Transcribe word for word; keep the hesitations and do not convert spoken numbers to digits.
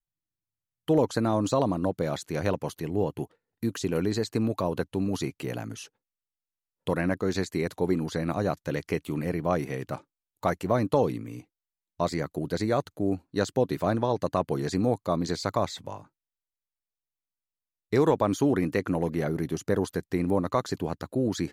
Tuloksena on salaman nopeasti ja helposti luotu, yksilöllisesti mukautettu musiikkielämys. Todennäköisesti et kovin usein ajattele ketjun eri vaiheita. Kaikki vain toimii. Asiakkuutesi jatkuu ja Spotifyn valta tapojesi muokkaamisessa kasvaa. Euroopan suurin teknologiayritys perustettiin vuonna kaksituhattakuusi